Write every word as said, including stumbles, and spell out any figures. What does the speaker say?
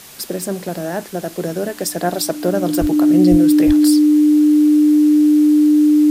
Expressa amb claredat la depuradora que serà receptora dels abocaments industrials.